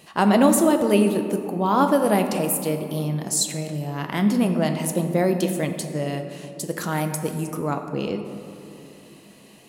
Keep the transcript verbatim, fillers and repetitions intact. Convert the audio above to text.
Um, and also I believe that the guava that I've tasted in Australia and in England has been very different to the to the kind that you grew up with.